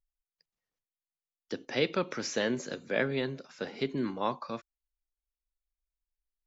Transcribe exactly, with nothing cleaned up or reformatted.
The paper presents a variant of a hidden Markov